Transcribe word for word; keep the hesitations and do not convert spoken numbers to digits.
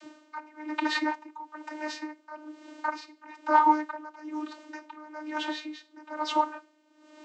nivel eclesiástico pertenece al arciprestazgo de Calatayud dentro de la diócesis de Tarazona.